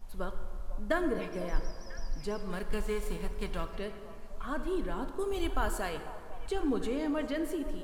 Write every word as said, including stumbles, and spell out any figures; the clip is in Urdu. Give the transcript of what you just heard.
اس وقت دنگ رہ گیا جب مرکز صحت کے ڈاکٹر آدھی رات کو میرے پاس آئے جب مجھے ایمرجنسی تھی۔